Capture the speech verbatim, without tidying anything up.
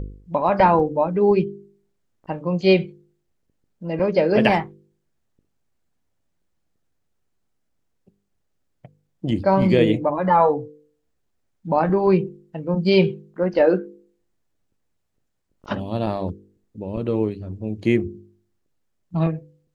bỏ đầu bỏ đuôi thành con chim. Này đố chữ đó nha. Gì, con gì, gì bỏ đầu bỏ đuôi thành con chim, đố chữ. Bỏ đầu bỏ đuôi thành con chim. Ừ.